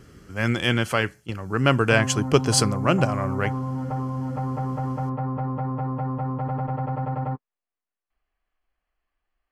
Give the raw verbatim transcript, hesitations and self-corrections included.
And, and if I, you know, remember to actually put this in the rundown on a reg...